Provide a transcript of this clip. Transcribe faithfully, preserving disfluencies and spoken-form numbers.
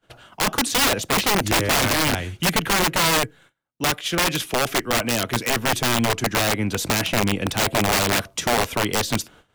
I could see that, especially in two yeah. You could kind of go, like, should I just forfeit right now? Because every turn your two dragons are smashing me and taking away like two or three essence.